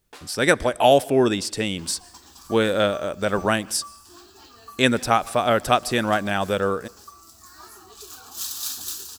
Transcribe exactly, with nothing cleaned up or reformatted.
And so they got to play all four of these teams with, uh, that are ranked in the top five, or top ten right now that are